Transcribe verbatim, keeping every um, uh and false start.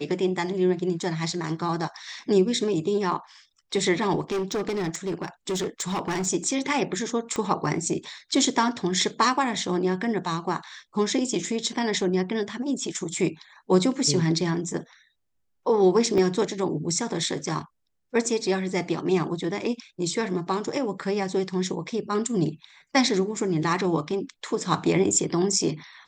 一个订单的利润给你赚的还是蛮高的，你为什么一定要？就是让我跟做跟那人处理关，就是处好关系。其实他也不是说处好关系，就是当同事八卦的时候，你要跟着八卦；同事一起出去吃饭的时候，你要跟着他们一起出去。我就不喜嗯欢这样子。哦我为什么要做这种无效的社交？而且只要是在表面，我觉得，哎，你需要什么帮助？哎，我可以啊，作为同事，我可以帮助你。但是如果说你拉着我跟吐槽别人一些东西，